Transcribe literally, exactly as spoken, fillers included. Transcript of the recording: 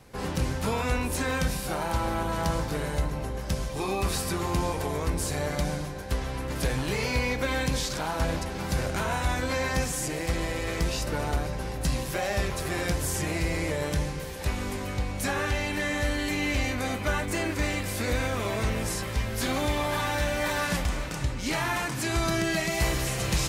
Bunte Farben rufst du uns her, dein Leben strahlt für alle sichtbar, die Welt wird sehen. Deine Liebe bahnt den Weg für uns, du allein, ja du lebst,